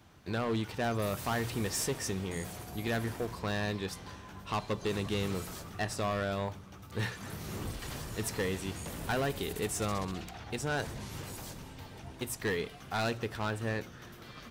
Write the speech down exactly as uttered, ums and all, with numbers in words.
No, you could have a fire team of six in here. You could have your whole clan just hop up in a game of S R L. It's crazy. I like it. It's um, it's not. It's great. I like the content.